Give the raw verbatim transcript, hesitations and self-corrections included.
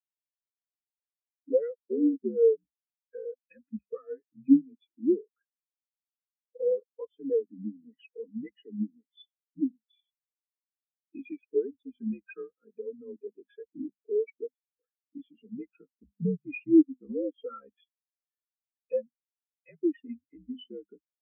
Where all the uh, amplifier units work, or oscillator units, or mixer units. units. This is, for instance, a mixer. I don't know that exactly, of course, but this is a mixer completely shielded on all sides, and everything in this circuit